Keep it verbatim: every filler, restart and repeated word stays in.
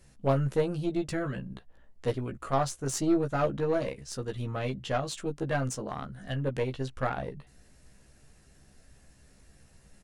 One thing he determined, that he would cross the sea without delay, so that he might joust with the dansellon, and abate his pride.